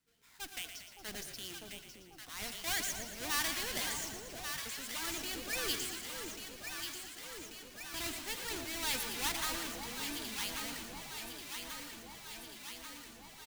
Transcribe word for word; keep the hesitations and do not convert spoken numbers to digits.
perfect for this team. Why, of course, we knew how to do this. This was going to be a breeze. But I quickly realized what I was doing in my own